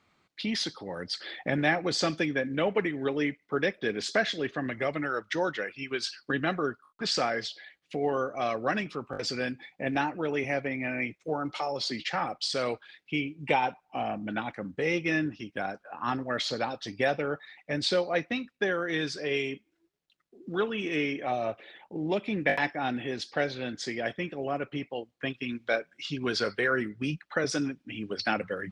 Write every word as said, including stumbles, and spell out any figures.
peace accords. And that was something that nobody really predicted, especially from a governor of Georgia. He was, remember, criticized for uh, running for president and not really having any foreign policy chops. So he got uh, Menachem Begin, he got Anwar Sadat together. And so I think there is a really a, uh, looking back on his presidency, I think a lot of people thinking that he was a very weak president, he was not a very